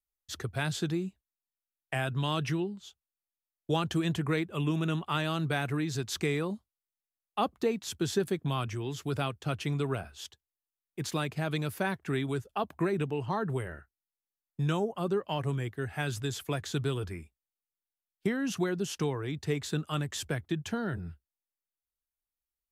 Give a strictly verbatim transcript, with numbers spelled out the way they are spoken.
capacity, add modules, want to integrate aluminum-ion batteries at scale? Update specific modules without touching the rest. It's like having a factory with upgradable hardware. No other automaker has this flexibility. Here's where the story takes an unexpected turn.